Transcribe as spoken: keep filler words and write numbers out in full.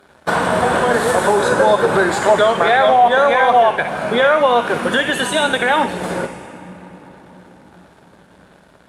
I'm also walking, please. Come on. We are walking, we are walking. We are walking. We're doing just to sit on the ground.